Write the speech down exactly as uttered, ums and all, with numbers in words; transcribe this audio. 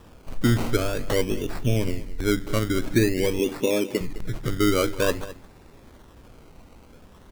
This guy covered this morning is trying to see what it looks like and it's going to do that.